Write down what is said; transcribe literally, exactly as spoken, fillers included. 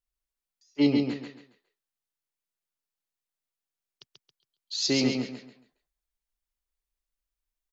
cinc, cinc,